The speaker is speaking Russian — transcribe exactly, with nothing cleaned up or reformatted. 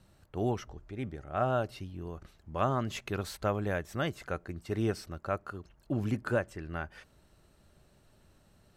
картошку, перебирать ее, баночки расставлять. Знаете, как интересно, как увлекательно.